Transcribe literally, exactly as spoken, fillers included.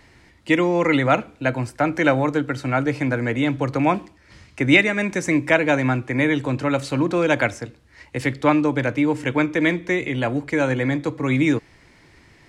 Quiero relevar la constante labor del personal de Gendarmería en Puerto Montt, que diariamente se encarga de mantener el control absoluto de la cárcel, efectuando operativos frecuentemente en la búsqueda de elementos prohibidos.